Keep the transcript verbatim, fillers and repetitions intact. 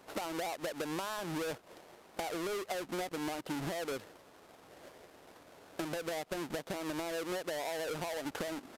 found out that the mine here at Lee opened up in nineteen hundred. And but I think by the time the mine opened up, they were already hauling train,